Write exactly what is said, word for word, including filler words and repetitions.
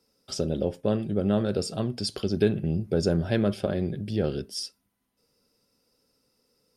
Nach seiner Laufbahn übernahm er das Amt des Präsidenten bei seinem Heimatverein Biarritz.